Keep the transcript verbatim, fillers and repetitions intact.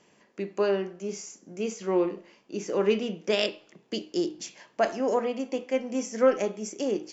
people this this role is already that big age but you already taken this role at this age